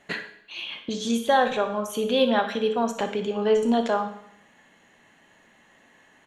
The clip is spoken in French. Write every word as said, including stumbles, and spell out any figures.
Je dis ça, genre on s'aidait, mais après des fois on se tapait des mauvaises notes, hein.